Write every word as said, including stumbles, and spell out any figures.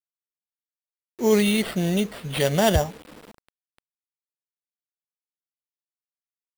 Ur iyi-ten-id-teǧǧam ara.